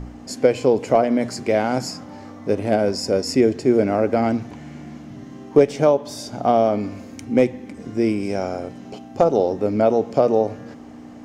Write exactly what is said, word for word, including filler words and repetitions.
special trimix gas that has uh, C O two and argon, which helps um, make the uh, puddle, the metal puddle,